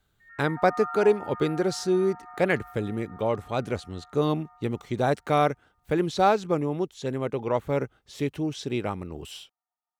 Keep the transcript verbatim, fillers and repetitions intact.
اَمہِ پتہٕ کٔر أمۍ اُپیندرَس سۭتۍ کننڑ فلم گاڈ فادرَس منٛز کٲم، ییٚمیُک ہدایت کار، فلم ساز بنٛیوٚومُت سنیماٹوگرافر سیتھو سری رامن اوس۔